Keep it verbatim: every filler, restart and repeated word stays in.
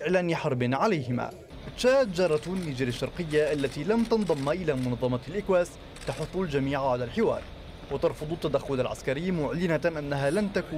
إعلان حرب عليهما. تشاد جارة النيجر الشرقية التي لم تنضم إلى منظمة الإكواس تحث الجميع على الحوار وترفض التدخل العسكري، معلنة أنها لن تكون